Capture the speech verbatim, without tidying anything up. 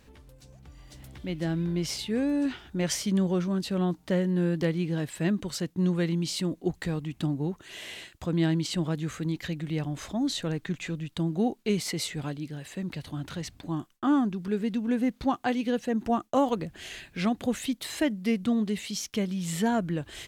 Mesdames, Messieurs, merci de nous rejoindre sur l'antenne d'Aligre F M pour cette nouvelle émission Au cœur du tango. Première émission radiophonique régulière en France sur la culture du tango et c'est sur Aligre F M quatre-vingt-treize point un, w w w point aligre f m point org. J'en profite, faites des dons défiscalisables